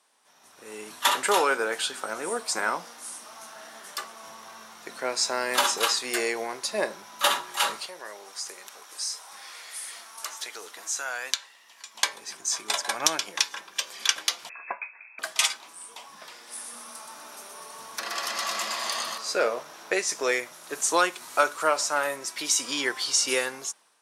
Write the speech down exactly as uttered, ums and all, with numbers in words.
a controller that actually finally works now. The CrossSigns S V A one ten. The camera will stay in focus. Let's take a look inside. You guys can see what's going on here. So, basically, it's like a CrossSigns P C E or P C N